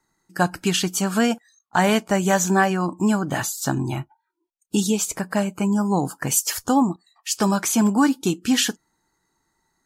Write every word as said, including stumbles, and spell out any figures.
как пишете вы, а это, я знаю, не удастся мне. И есть какая-то неловкость в том, что Максим Горький пишет